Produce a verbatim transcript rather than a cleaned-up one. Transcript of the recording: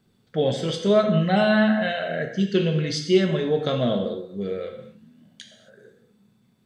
спонсорство на титульном листе моего канала в